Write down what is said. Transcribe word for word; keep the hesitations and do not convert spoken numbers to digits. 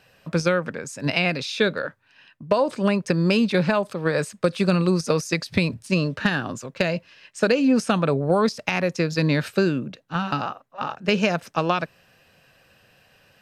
preservatives and added sugar, both linked to major health risks, but you're going to lose those sixteen pounds, okay? So they use some of the worst additives in their food. Uh, uh, they have a lot of